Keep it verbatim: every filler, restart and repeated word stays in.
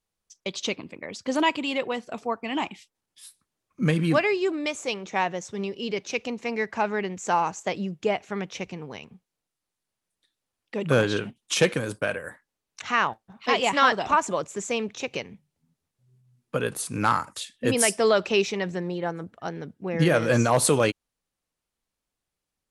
it's chicken fingers, because then I could eat it with a fork and a knife. Maybe. What are you missing, Travis, when you eat a chicken finger covered in sauce that you get from a chicken wing? Good the, question. The chicken is better. How? How it's yeah, not how, possible. It's the same chicken. But it's not. You it's, mean like the location of the meat on the on the where? Yeah, it is. And also like